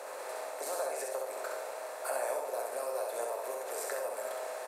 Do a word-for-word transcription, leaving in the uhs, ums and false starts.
It's not an easy topic, and I hope that now that we have a progress government,